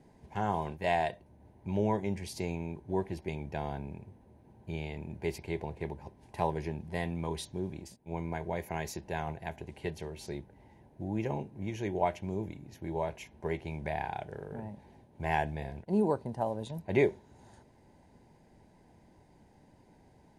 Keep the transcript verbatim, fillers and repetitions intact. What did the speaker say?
pound, that more interesting work is being done in basic cable and cable television than most movies. When my wife and I sit down after the kids are asleep, we don't usually watch movies. We watch Breaking Bad or right. Mad Men. And you work in television. I do.